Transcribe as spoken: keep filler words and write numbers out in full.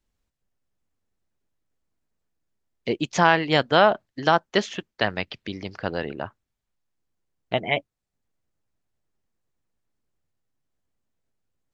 E, İtalya'da latte süt demek bildiğim kadarıyla. Yani e,